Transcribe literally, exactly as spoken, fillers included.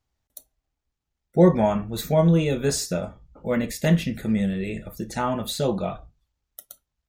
Bourbon was formerly a vista, or an extension community of the town of Saugat.